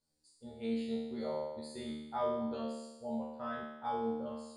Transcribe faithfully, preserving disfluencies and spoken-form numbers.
In Haitian Creole, we say abondance. One more time, abondance.